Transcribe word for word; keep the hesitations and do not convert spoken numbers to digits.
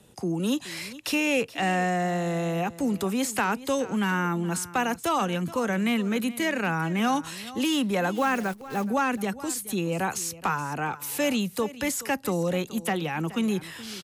che eh, appunto vi è stato una, una sparatoria ancora nel Mediterraneo. Libia, la guardia, la guardia costiera spara, ferito pescatore italiano. Quindi